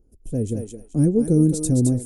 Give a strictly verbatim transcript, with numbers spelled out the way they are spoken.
Pleasure. I will go and tell my